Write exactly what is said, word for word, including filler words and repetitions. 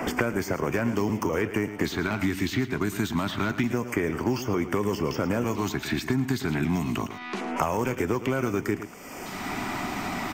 Está desarrollando un cohete que será diecisiete veces más rápido que el ruso y todos los análogos existentes en el mundo. Ahora quedó claro de que...